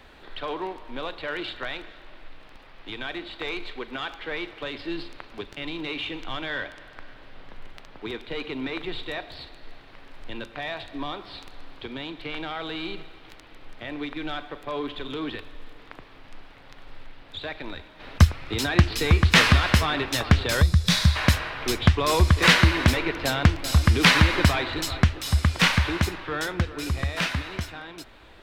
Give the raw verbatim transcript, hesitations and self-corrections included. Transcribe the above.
Total military strength. The United States would not trade places with any nation on earth. We have taken major steps in the past months to maintain our lead, and we do not propose to lose it. Secondly, the United States does not find it necessary to explode fifty megaton nuclear devices to confirm that we have many times